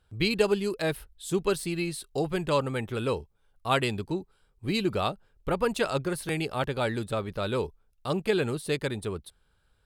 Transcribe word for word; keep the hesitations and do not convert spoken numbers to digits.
BWF super series open టోర్నమెంట్లలో ఆడేందుకు వీలుగా ప్రపంచ అగ్రశ్రేణి ఆటగాళ్లు జాబితాలో అంకెలను సేకరించవచ్చు.